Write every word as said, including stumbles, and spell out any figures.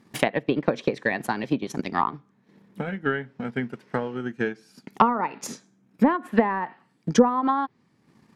benefit of being Coach K's grandson if you do something wrong. I agree. I think that's probably the case. All right. That's that. Drama.